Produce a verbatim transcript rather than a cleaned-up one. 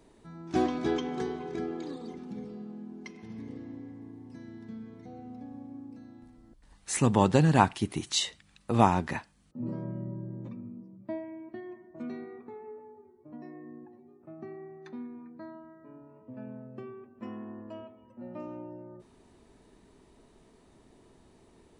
Slobodan Rakitić, Vaga.